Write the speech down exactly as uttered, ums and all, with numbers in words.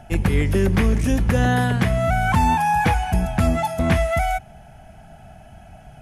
கேடு முருகா